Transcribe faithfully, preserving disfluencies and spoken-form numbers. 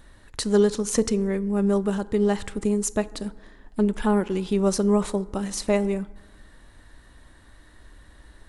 to the little sitting room where Milburgh had been left with the inspector, and apparently he was unruffled by his failure.